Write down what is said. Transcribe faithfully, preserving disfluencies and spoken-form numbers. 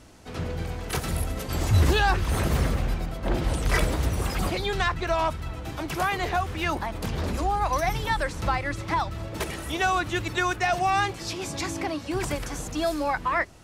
Can you knock it off? I'm trying to help you. I need your or any other spider's help. You know what you can do with that wand? She's just gonna use it to steal more art.